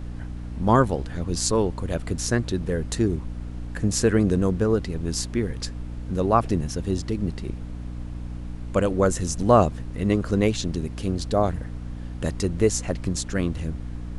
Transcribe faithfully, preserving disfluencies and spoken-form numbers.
marveled how his soul could have consented thereto, considering the nobility of his spirit and the loftiness of his dignity. But it was his love and inclination to the king's daughter that to this had constrained him,